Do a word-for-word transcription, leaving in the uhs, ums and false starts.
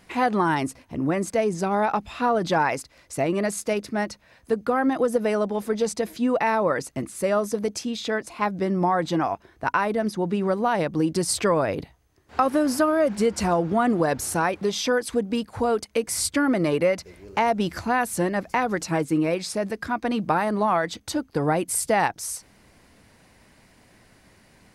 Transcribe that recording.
Headlines, and Wednesday Zara apologized, saying in a statement, the garment was available for just a few hours and sales of the T-shirts have been marginal. The items will be reliably destroyed. Although Zara did tell one website the shirts would be, quote, exterminated, Abby Klassen of Advertising Age said the company by and large took the right steps.